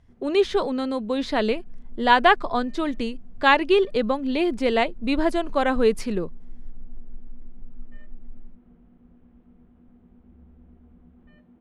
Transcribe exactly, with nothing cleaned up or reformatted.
ঊনিশশো ঊননব্বই সালে লাদাখ অঞ্চলটি কার্গিল এবং লেহ জেলায় বিভাজন করা হয়েছিল।